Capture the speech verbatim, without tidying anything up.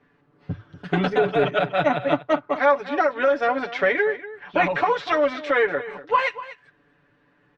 Who's gonna say? Kyle, did you not realize I was a traitor? My no. co-star was a traitor. What?